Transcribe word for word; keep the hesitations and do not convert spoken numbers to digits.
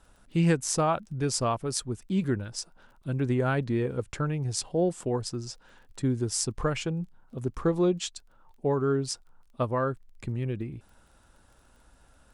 He had sought this office with eagerness, under the idea of turning his whole forces to the suppression of the privileged orders of our community.